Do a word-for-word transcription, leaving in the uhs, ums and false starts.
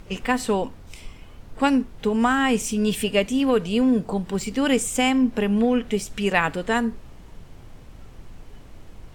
il caso quanto mai significativo di un compositore sempre molto ispirato, tanto